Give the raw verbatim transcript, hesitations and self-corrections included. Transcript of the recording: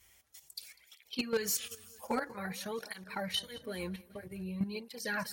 He was court-martialed and partially blamed for the Union disaster.